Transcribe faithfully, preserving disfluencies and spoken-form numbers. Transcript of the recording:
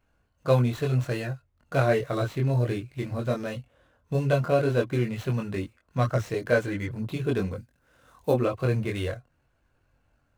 गावनि सोलोंसाया गाहाय आलासि महरै लिंहरजानाय मुंदांखा रोजाबगिरिनि सोमोन्दै माखासे गाज्रि बिबुंथि होदोंमोन, अब्ला फोरोंगिरिया